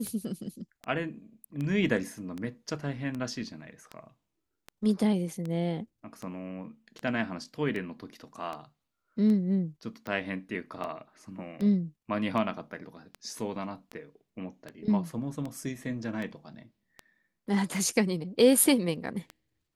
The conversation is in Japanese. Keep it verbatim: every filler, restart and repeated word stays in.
あれ、脱いだりするのめっちゃ大変らしいじゃないですか。みたいですね。なんかその、汚い話、トイレの時とか、うんうん。ちょっと大変っていうか、その、うん。間に合わなかったりとかしそうだなって思ったり、まあうん。そもそも推薦じゃないとかね。あ、確かにね。衛生面がね。